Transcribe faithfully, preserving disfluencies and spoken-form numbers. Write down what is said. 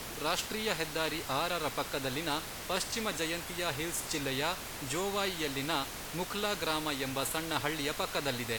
ರಾಷ್ಟ್ರೀಯ ಹೆದ್ದಾರಿ ಆರರ ಪಕ್ಕದಲ್ಲಿನ ಪಶ್ಚಿಮ ಜಯಂತಿಯಾ ಹಿಲ್ಸ್ ಜಿಲ್ಲೆಯ ಜೋವಾಯಿಯಲ್ಲಿನ ಮುಖ್ಲಾ ಗ್ರಾಮ ಎಂಬ ಸಣ್ಣ ಹಳ್ಳಿಯ ಪಕ್ಕದಲ್ಲಿದೆ.